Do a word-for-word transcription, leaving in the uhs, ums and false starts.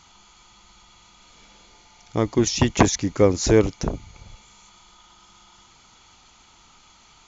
акустический концерт